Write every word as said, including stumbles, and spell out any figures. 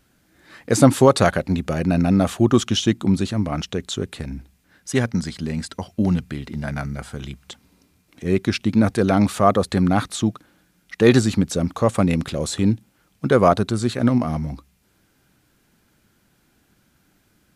Erst am Vortag hatten die beiden einander Fotos geschickt, um sich am Bahnsteig zu erkennen. Sie hatten sich längst auch ohne Bild ineinander verliebt. Elke stieg nach der langen Fahrt aus dem Nachtzug, stellte sich mit seinem Koffer neben Klaus hin und erwartete sich eine Umarmung.